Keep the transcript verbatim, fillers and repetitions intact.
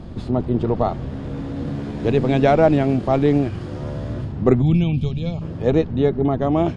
semakin celupa. Jadi pengajaran yang paling berguna untuk dia, heret dia ke mahkamah,